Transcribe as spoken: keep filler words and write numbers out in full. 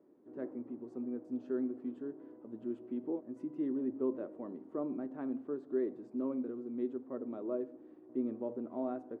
protecting people, something that's ensuring the future of the Jewish people. And C T A really built that for me. From my time in first grade, just knowing that it was a major part of my life, being involved in all aspects